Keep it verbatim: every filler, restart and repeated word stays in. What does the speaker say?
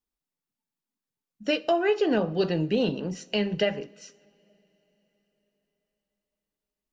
The original wooden beams and davits.